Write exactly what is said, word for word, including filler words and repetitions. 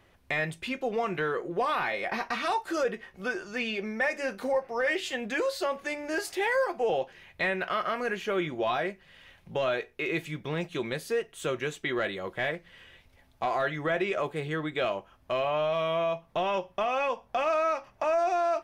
And people wonder, why? H how could the, the mega corporation do something this terrible? And I I'm going to show you why, but if you blink, you'll miss it, so just be ready, okay? Uh, are you ready? Okay, here we go. Oh, oh, oh, oh, oh!